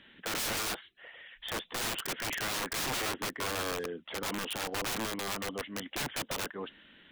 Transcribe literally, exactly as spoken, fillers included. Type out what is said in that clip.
testeos que fixo a alcalde desde que chegamos ao goberno no ano dos mil quince para que os